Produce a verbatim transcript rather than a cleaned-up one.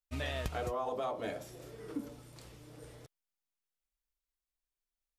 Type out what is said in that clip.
Math. I know all about math.